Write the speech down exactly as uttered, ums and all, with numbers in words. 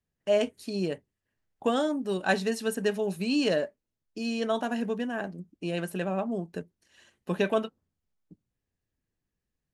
É que quando às vezes você devolvia e não estava rebobinado, e aí você levava a multa. Porque quando